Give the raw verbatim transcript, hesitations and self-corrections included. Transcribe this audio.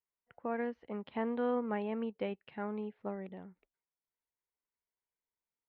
Headquarters in Kendall, Miami-Dade County, Florida.